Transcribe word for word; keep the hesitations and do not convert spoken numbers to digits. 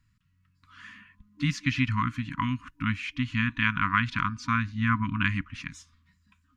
Dies geschieht häufig auch durch Stiche, deren erreichte Anzahl hier aber unerheblich ist.